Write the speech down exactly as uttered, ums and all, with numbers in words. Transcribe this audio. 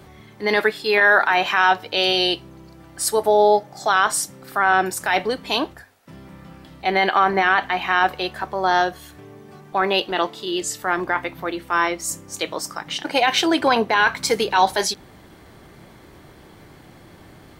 And then over here I have a swivel clasp from Sky Blue Pink. And then on that I have a couple of ornate metal keys from Graphic forty-five's Staples collection. Okay, actually going back to the alphas,